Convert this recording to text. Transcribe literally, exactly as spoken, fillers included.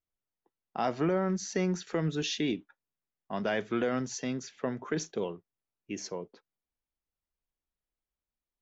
"I've learned things from the sheep, and I've learned things from Crystal," he thought.